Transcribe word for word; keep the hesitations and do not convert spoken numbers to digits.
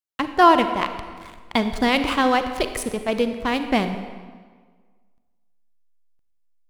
I thought of that, and planned how I'd fix it if I didn't find Ben.